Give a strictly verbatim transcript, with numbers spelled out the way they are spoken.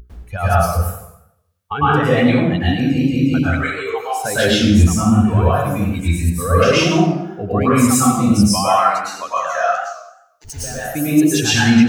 Cast. I'm Daniel, and in each I bring you a conversation with someone who I think is inspirational or brings something inspiring to the podcast. It's about things that change